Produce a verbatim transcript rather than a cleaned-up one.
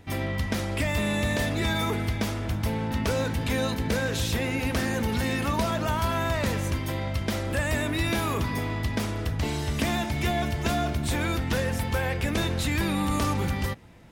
Can you? The guilt, the shame, and little white lies. Damn you. Can't get the toothpaste back in the tube.